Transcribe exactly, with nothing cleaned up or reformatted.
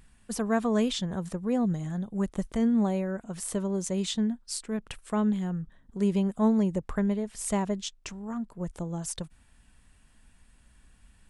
was a revelation of the real man with the thin layer of civilization stripped from him, leaving only the primitive savage drunk with the lust of